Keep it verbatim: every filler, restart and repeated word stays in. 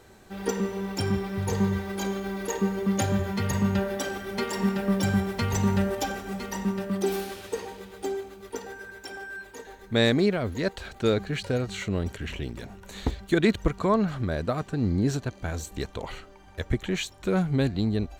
Me mira vjet të krishterët shënojnë Krishtlindjen. Kjo ditë përkon me datën njëzet e pesë dhjetor, e pikërisht me lindjen